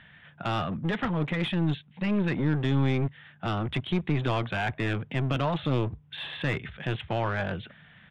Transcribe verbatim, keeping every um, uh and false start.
Uh, different locations, things that you're doing um, to keep these dogs active, and but also safe as far as